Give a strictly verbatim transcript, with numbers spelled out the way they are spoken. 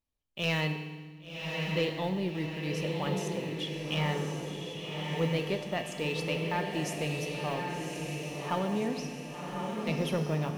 and they only reproduce at one stage. And when they get to that stage, they have these things called telomeres. And here's where I'm going off